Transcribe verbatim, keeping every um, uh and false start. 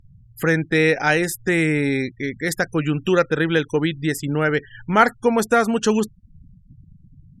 frente a este esta coyuntura terrible del COVID diecinueve. Marc, ¿cómo estás? Mucho gusto.